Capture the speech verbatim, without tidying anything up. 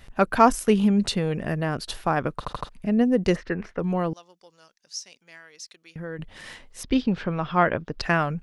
A costly hymn tune announced five o'clock, and in the distance the more lovable note of Saint Mary's could be heard, speaking from the heart of the town.